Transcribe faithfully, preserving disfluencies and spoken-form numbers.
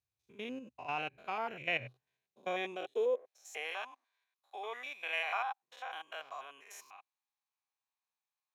इन पालक्काड है कोयंबतूर सेलम कोल्लिग्रह च अंदर भवन्ति स्म।